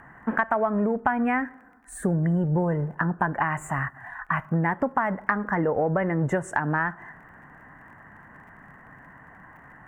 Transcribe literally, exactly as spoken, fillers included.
Ang katawang lupa niya, sumibol ang pag-asa at natupad ang kalooban ng Diyos Ama